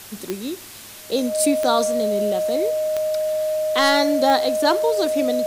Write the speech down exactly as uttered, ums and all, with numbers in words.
three in two thousand eleven. And uh, examples of human